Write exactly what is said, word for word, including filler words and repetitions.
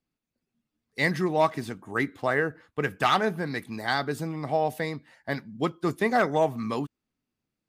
Andrew Luck is a great player, but if Donovan McNabb isn't in the Hall of Fame, and what the thing I love most